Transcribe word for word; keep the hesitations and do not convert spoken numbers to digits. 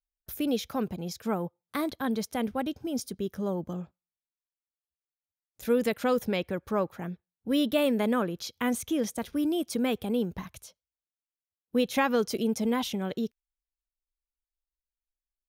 Finnish companies grow and understand what it means to be global. Through the Growthmaker program, we gain the knowledge and skills that we need to make an impact. We travel to international e-